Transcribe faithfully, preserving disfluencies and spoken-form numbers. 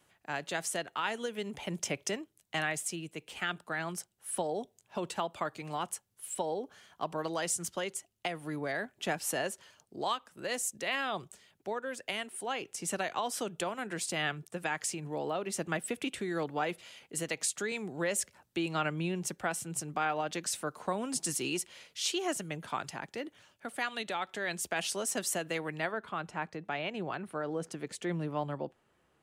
Uh, Jeff said, I live in Penticton and I see the campgrounds full, hotel parking lots full, Alberta license plates everywhere. Jeff says, lock this down. Borders and flights. He said, I also don't understand the vaccine rollout. He said, my fifty-two-year-old wife is at extreme risk being on immune suppressants and biologics for Crohn's disease. She hasn't been contacted. Her family doctor and specialists have said they were never contacted by anyone for a list of extremely vulnerable